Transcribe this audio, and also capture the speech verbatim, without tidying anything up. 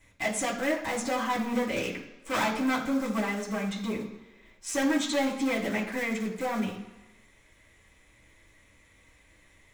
At supper, I still had need of aid, for I could not think of what I was going to do. So much did I fear that my courage would fail me.